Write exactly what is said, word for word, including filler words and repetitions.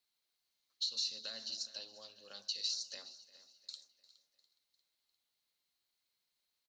Sociedade de Taiwan durante esse tempo.